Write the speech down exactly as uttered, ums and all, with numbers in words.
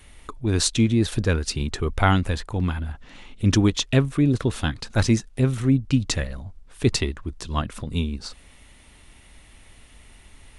with a studious fidelity to a parenthetical manner, into which every little fact, that is, every detail, fitted with delightful ease.